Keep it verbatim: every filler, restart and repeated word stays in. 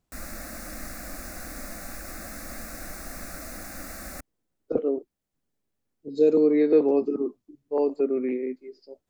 जरूर, जरूर, ये तो बहुत जरूर, बहुत जरूरी है ये चीज तो।